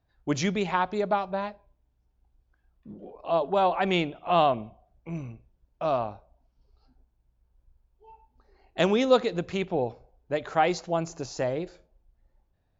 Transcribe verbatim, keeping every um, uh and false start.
Would you be happy about that? Uh, well, I mean, um, uh, and we look at the people that Christ wants to save,